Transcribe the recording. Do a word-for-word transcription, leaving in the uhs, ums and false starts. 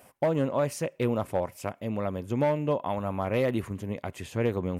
Onion O S è una forza, emula mezzo mondo, ha una marea di funzioni accessorie come un